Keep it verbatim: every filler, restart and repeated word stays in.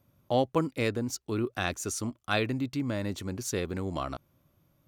Open Athens ഒരു ആക്സസും identity management സേവനവുമാണ്.